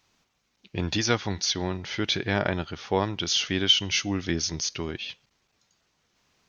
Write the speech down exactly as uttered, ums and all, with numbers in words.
In dieser Funktion führte er eine Reform des schwedischen Schulwesens durch.